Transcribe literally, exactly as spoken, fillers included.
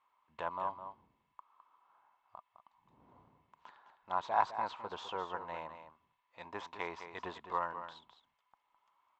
demo. Now it's asking us for the server name. In this case, it is Burns.